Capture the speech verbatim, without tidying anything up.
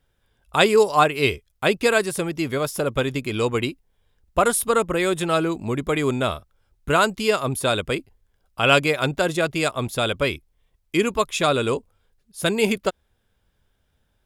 IORA, ఐక్యరాజ్యసమితి వ్యవస్థల పరిధికి లోబడి పరస్పర ప్రయోజనాలు ముడిపడి ఉన్న ప్రాంతీయ అంశాలపై, అలాగే అంతర్జాతీయ అంశాలపై ఇరు పక్షాలలో సన్నిహిత